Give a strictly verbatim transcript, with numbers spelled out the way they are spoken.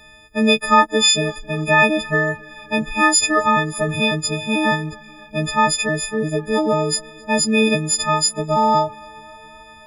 And they caught the ship, and guided her, and passed her on from hand to hand, and tossed her through the billows, as maidens toss the ball.